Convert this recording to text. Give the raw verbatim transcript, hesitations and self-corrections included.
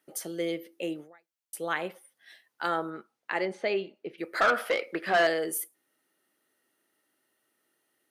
to live a righteous life. Um, I didn't say if you're perfect, because